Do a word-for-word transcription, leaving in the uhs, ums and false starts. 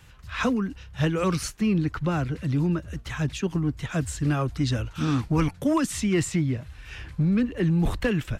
حول هالعرستين الكبار اللي هم اتحاد الشغل واتحاد الصناعة والتجارة، م. والقوى السياسية من المختلفة